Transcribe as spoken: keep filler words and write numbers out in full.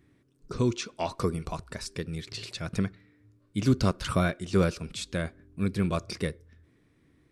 Coach Okoгийн podcast гэж нэрлэж байгаа тийм ээ. Илүү тодорхой, илүү ойлгомжтой өнөөдрийн бодол гээд